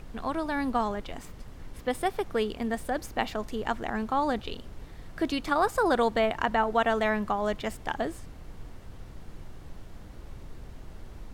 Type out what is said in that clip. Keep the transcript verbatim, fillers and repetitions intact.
an otolaryngologist, specifically in the subspecialty of laryngology. Could you tell us a little bit about what a laryngologist does?